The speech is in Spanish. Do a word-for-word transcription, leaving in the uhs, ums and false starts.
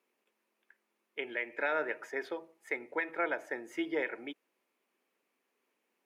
En la entrada de acceso se encuentra la sencilla ermita.